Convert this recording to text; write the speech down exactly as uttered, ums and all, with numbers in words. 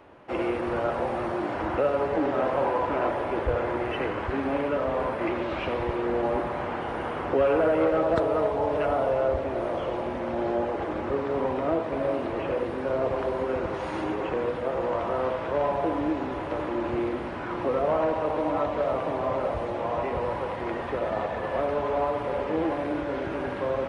والذين كفروا بآياتنا صم وبكم ظلمات من يشاء الله ومن يشاء على صراط مستقيم قل أرأيتكم أتاكم عذاب الله وقد جاءكم غير الله ترجون من سلطان